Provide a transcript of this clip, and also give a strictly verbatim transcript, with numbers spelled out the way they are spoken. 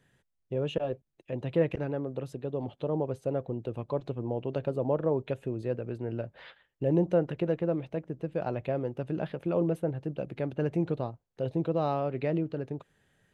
يا باشا، انت كده كده هنعمل دراسة جدوى محترمة، بس انا كنت فكرت في الموضوع ده كذا مرة ويكفي وزيادة بإذن الله. لان انت انت كده كده محتاج تتفق على كام. انت في الاخر في الاول مثلا هتبدأ بكام؟ ب ثلاثين قطعة، ثلاثين قطعة رجالي و30